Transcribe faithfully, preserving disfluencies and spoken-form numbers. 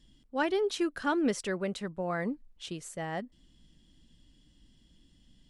"Why didn't you come, Mister Winterbourne?" she said.